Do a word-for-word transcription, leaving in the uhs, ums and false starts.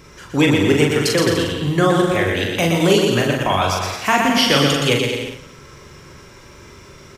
Women with infertility, nulliparity, and late menopause have been shown to get